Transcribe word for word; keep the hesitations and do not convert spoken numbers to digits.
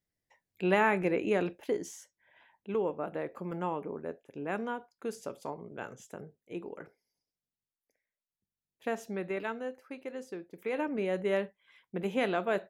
lägre elpris, lovade kommunalrådet Lennart Gustafsson Vänstern igår. Pressmeddelandet skickades ut i flera medier, men det hela var ett